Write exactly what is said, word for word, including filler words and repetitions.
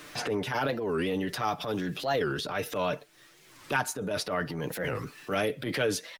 category and your top one hundred players, I thought that's the best argument for him, right? Because